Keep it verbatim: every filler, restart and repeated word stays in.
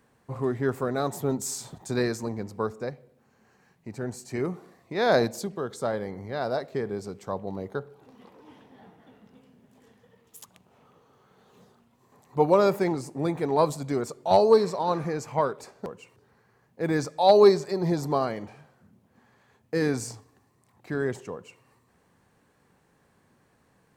We're here for announcements. Today is Lincoln's birthday. He turns two. Yeah, it's super exciting. Yeah, that kid is a troublemaker. But one of the things Lincoln loves to do, it's always on his heart. It is always in his mind, is Curious George.